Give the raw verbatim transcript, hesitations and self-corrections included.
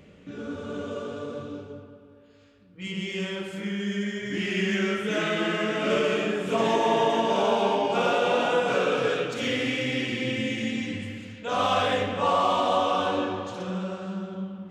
Wir fühlen so tief dein Walten.